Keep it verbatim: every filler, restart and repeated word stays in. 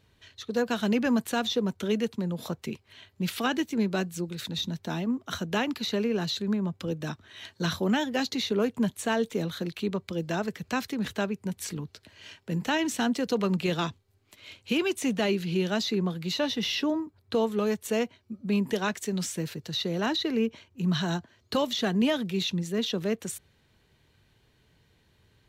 שכותב כך, אני במצב שמטריד את מנוחתי. נפרדתי מבת זוג לפני שנתיים, אך עדיין קשה לי להשלים עם הפרידה. לאחרונה הרגשתי שלא התנצלתי על חלקי בפרידה, וכתבתי מכתב התנצלות. בינתיים שמתי אותו במגירה. היא מצידה הבהירה שהיא מרגישה ששום טוב לא יצא באינטראקציה נוספת. השאלה שלי, אם הטוב שאני ארגיש מזה שווה את הס...